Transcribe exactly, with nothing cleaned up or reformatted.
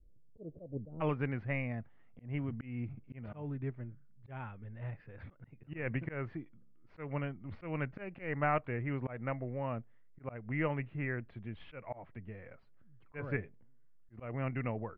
put a couple dollars in his hand, and he would be, you know, totally different job and access. Yeah, because he, so when it, so when the tech came out there, he was like, number one, he's like, we only here to just shut off the gas. That's Correct. It. He's like, we don't do no work.